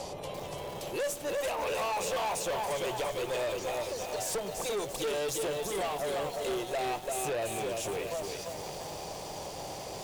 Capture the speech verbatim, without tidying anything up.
Laisse-les perdre leur argent sur un premier garde-neige. Ils sont pris au piège, sont pris en rond, et là, c'est à nous de jouer.